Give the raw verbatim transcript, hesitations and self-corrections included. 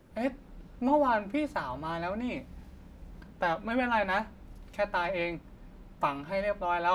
เอ๊ะเมื่อวานพี่สาวมาแล้วนี่แต่ไม่เป็นไรนะแค่ตายเองฝังให้เรียบร้อยแล้ว